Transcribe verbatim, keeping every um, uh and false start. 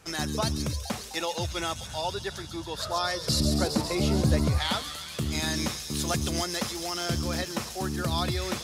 On that button, it'll open up all the different Google Slides presentations that you have and select the one that you want to go ahead and record your audio